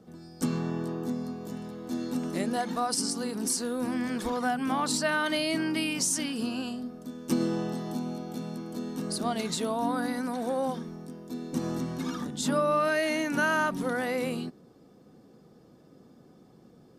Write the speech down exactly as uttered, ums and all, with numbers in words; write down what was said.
And that bus is leaving soon for that march down in D C So honey, join the war, join the parade.